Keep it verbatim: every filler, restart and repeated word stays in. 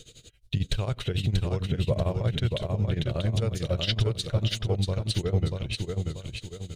Die Tragflächen, Die Tragflächen wurden überarbeitet, um den Einsatz als Sturzkampfbomber zu ermöglichen.